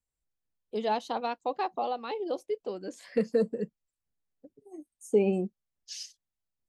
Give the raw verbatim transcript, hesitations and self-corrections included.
Eu já achava a Coca-Cola a mais doce de todas. Sim.